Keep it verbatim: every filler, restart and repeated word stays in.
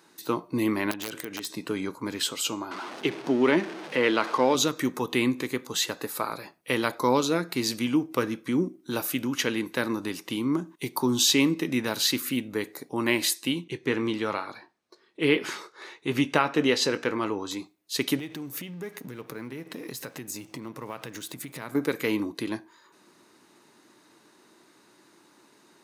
nei manager che ho gestito io come risorsa umana. Eppure è la cosa più potente che possiate fare, è la cosa che sviluppa di più la fiducia all'interno del team e consente di darsi feedback onesti e per migliorare. E evitate di essere permalosi. Se chiedete un feedback ve lo prendete e state zitti, non provate a giustificarvi perché è inutile.